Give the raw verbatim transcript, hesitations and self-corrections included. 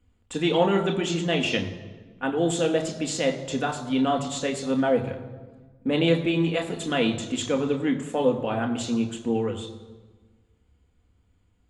To the honour of the British nation, and also let it be said to that of the United States of America, many have been the efforts made to discover the route followed by our missing explorers.